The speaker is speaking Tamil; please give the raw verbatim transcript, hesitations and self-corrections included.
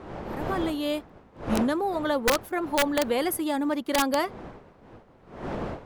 பரவாயில்லையே, இன்னமும் உங்களை வொர்க் ஃப்ரம் ஹோம்ல வேலை செய்ய அனுமதிக்கிறாங்க.